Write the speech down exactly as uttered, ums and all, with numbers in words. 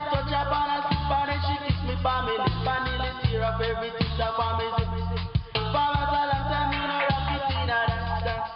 Touch up on a Spanish, she kiss me family. Family tear up everything, so family.